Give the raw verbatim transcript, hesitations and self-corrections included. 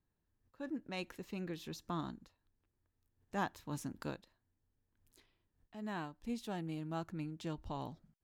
Couldn't make the fingers respond. That wasn't good. And now, please join me in welcoming Jill Paul.